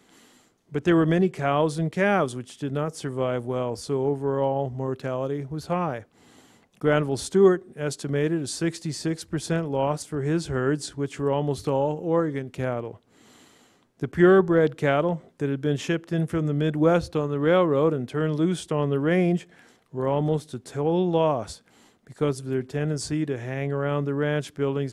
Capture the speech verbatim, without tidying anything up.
But there were many cows and calves which did not survive well, so overall mortality was high. Granville Stewart estimated a sixty-six percent loss for his herds, which were almost all Oregon cattle. The purebred cattle that had been shipped in from the Midwest on the railroad and turned loose on the range were almost a total loss because of their tendency to hang around the ranch buildings